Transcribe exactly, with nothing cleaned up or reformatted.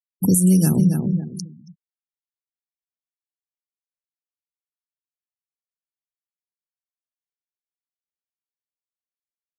Coisa legal, legal, legal.